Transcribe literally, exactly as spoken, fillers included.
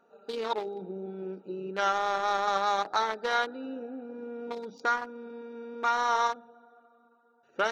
أخرهم إلى أجل مسمى